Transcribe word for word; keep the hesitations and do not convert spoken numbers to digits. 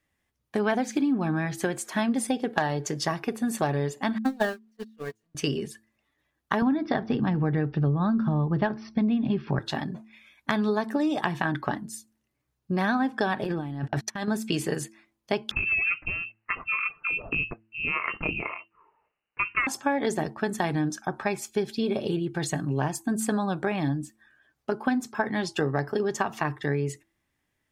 The weather's getting warmer, so it's time to say goodbye to jackets and sweaters and hello to shorts and tees. I wanted to update my wardrobe for the long haul without spending a fortune, and luckily I found Quince. Now I've got a lineup of timeless pieces that... The best part is that Quince items are priced fifty to eighty percent less than similar brands, but Quince partners directly with top factories